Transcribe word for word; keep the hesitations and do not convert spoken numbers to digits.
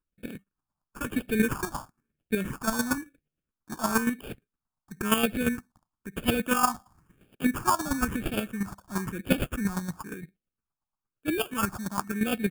prejudice, the stone, the ode, the garden, the calendar, and common legislations over just to name a few. They're not writing about the lovely